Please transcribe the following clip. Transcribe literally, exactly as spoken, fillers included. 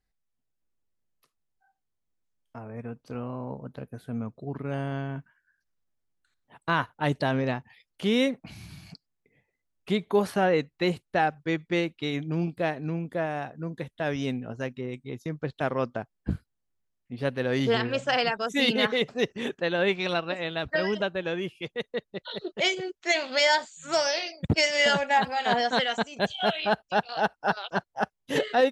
A ver, otro, otra que se me ocurra. Ah, ahí está, mira. ¿Qué, qué cosa detesta Pepe que nunca, nunca, nunca está bien? O sea, que, que siempre está rota. Y ya te lo dije. La mesa de la cocina. Sí, sí, te lo dije en la, en la pregunta, te lo dije. Este pedazo, ¿eh? Que me da unas ganas de hacer así. Hay